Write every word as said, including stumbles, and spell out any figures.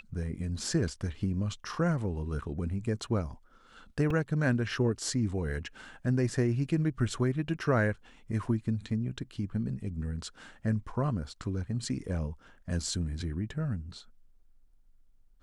They insist that he must travel a little when he gets well. They recommend a short sea voyage, and they say he can be persuaded to try it if we continue to keep him in ignorance and promise to let him see El as soon as he returns.